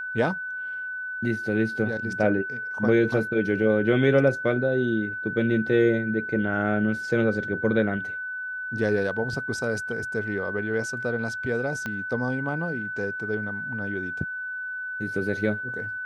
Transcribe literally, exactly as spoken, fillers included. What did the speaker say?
¿Ya? Listo, listo. Ya, listo. Dale. Eh, Juan, Voy detrás Juan, tuyo. Yo, yo miro a la espalda y tú pendiente de que nada nos, se nos acerque por delante. ya, ya, ya. Vamos a cruzar este, este río. A ver, yo voy a saltar en las piedras y toma mi mano y te, te doy una, una ayudita. Listo, Sergio. Ok.